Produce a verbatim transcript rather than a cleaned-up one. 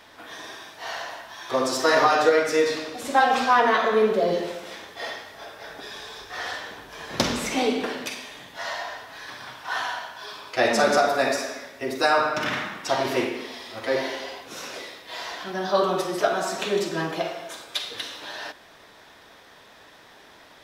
Got to stay hydrated. Let's see if I can climb out the window. Escape. Okay, toe taps next. Hips down, tap your feet. Okay? I'm going to hold on to this like my security blanket.